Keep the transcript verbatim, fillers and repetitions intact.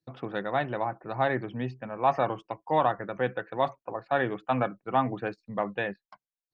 otsusega välja vahetada haridusministrina Lazarus Tokora, keda peetakse vastutavaks haridusstandardite languse eest Zimbabwe's.